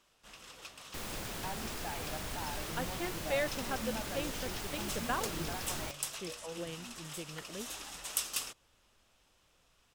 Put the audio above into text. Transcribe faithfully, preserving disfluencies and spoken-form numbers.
I can't bear to have them say such things about you, she exclaimed indignantly.